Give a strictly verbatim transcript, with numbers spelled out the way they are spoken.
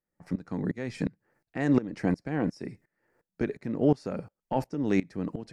from the congregation and limit transparency, but it can also often lead to an